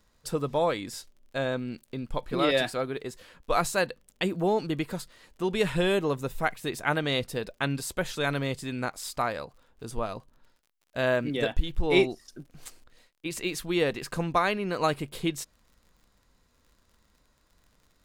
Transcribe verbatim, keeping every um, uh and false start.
to the boys um, in popularity, yeah. so how good it is. But I said it won't be, because there'll be a hurdle of the fact that it's animated, and especially animated in that style as well. Um, yeah. That people, it's... it's it's weird. It's combining like a kid's